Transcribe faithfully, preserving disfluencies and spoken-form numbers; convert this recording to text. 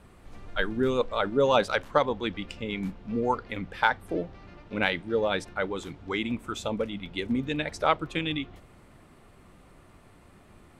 I, real, I realized I probably became more impactful when I realized I wasn't waiting for somebody to give me the next opportunity.